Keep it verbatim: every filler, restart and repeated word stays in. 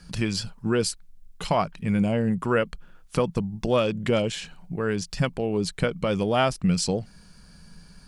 His wrist caught in an iron grip, felt the blood gush where his temple was cut by the last missile.